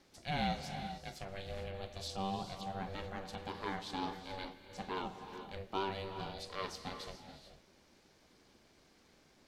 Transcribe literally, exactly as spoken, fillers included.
As it's a reunion with the soul, it's a remembrance of the higher self, and it's about embodying those aspects of